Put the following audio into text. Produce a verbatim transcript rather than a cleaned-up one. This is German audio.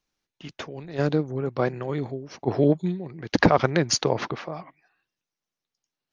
Die Tonerde wurde bei Neuhof gehoben und mit Karren ins Dorf gefahren.